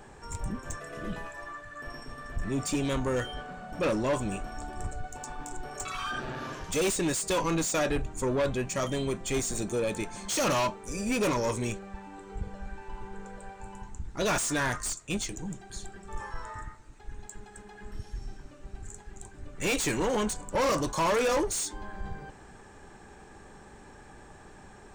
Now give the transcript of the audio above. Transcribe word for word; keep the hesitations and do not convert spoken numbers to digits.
New team member. Better love me. Jason is still undecided for whether traveling with Chase is a good idea. Shut up! You're gonna love me. I got snacks. Ancient ruins. Ancient ruins? Oh, Lucarios?